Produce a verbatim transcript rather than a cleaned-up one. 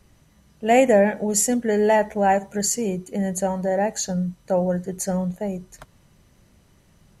Later, we simply let life proceed in its own direction, toward its own fate.